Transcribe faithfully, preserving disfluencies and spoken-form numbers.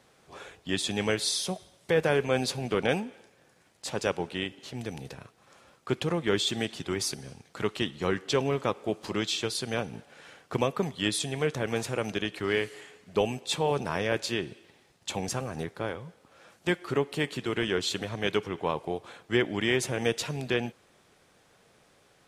예수님을 쏙 빼닮은 성도는 찾아보기 힘듭니다. 그토록 열심히 기도했으면, 그렇게 열정을 갖고 부르짖었으면 그만큼 예수님을 닮은 사람들이 교회에 넘쳐나야지 정상 아닐까요? 근데 그렇게 기도를 열심히 함에도 불구하고 왜 우리의 삶에 참된